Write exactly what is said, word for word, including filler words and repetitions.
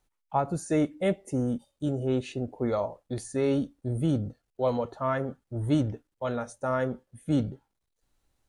How to say empty in Haitian Creole? You say vide. One more time, vide. One last time, vide.